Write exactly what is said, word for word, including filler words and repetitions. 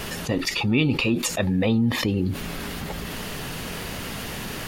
Don't communicate a main theme.